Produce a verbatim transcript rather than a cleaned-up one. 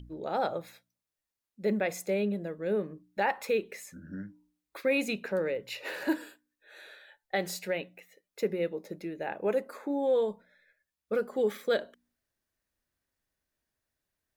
love than by staying in the room. That takes mm-hmm. crazy courage and strength to be able to do that. What a cool, what a cool flip.